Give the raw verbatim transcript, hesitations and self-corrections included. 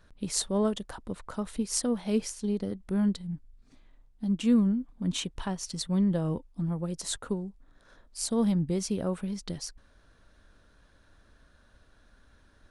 He swallowed a cup of coffee so hastily that it burned him, and June, when she passed his window on her way to school, saw him busy over his desk.